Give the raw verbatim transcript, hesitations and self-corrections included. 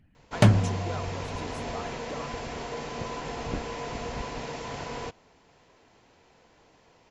I know too well what it is that I have done.